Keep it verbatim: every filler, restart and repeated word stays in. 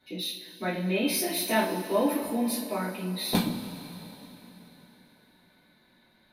maar de meeste staan op bovengrondse parkings.